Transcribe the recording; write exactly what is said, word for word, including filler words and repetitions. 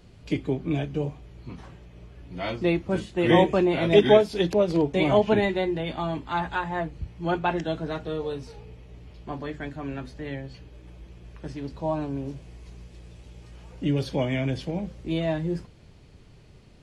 kick open that door. Hmm. They pushed, they opened it, and it they, was it was open. They opened it, and they um I I had went by the door because I thought it was my boyfriend coming upstairs because he was calling me. He was calling on his phone? Yeah, he was.